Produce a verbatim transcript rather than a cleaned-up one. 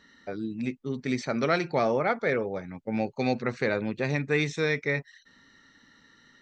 li- utilizando la licuadora, pero bueno, como, como prefieras. Mucha gente dice de que